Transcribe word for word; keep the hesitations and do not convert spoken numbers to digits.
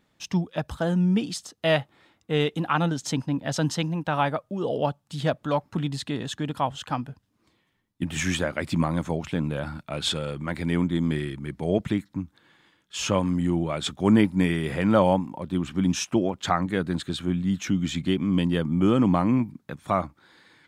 du er præget mest af øh, en anderledes tænkning? Altså en tænkning, der rækker ud over de her blokpolitiske skyttegravskampe? Jamen, det synes jeg, der er rigtig mange af forslagene, der er. Altså, man kan nævne det med, med borgerpligten, som jo altså grundlæggende handler om, og det er jo selvfølgelig en stor tanke, og den skal selvfølgelig lige tykkes igennem, men jeg møder nu mange fra